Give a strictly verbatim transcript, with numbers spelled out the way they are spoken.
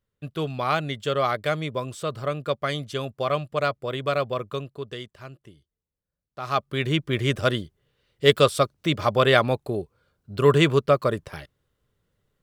କିନ୍ତୁ ମାଆ ନିଜର ଆଗାମୀ ବଂଶଧରଙ୍କ ପାଇଁ ଯେଉଁ ପରମ୍ପରା ପରିବାରବର୍ଗଙ୍କୁ ଦେଇଥାନ୍ତି, ତାହା ପିଢ଼ି ପିଢ଼ି ଧରି ଏକ ଶକ୍ତି ଭାବରେ ଆମକୁ ଦୃଢ଼ୀଭୂତ କରିଥାଏ ।